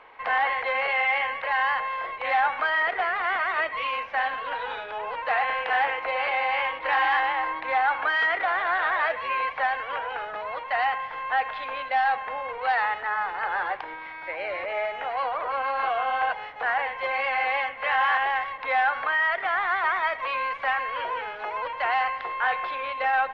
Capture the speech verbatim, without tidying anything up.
అఖిల భువనాది సేనో అజేంద్ర యమరాది సన్నుత అఖిల